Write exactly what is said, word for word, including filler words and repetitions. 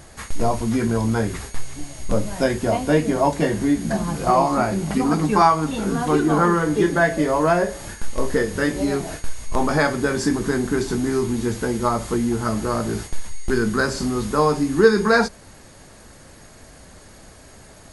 Y'all forgive me on name. But thank y'all. Thank you. Okay, be, all right. Be looking forward for you to hurry and get back here, all right? Okay, thank you. On behalf of W C McClendon Christian Mules, we just thank God for you, how God is really blessing us. Doors, He really blessed